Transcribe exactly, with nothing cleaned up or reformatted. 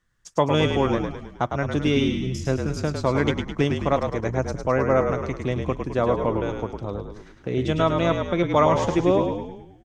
প্রবলেমে পড়লেন। আপনার যদি এই হেলথ ইন্স্যুরেন্স অলরেডি ক্লেম করা থাকে, দেখা যাচ্ছে পরের বার আপনাকে ক্লেম করতে যাওয়ার প্রবলেমে পড়তে হবে। তো এই জন্য আমি আপনাকে পরামর্শ দিব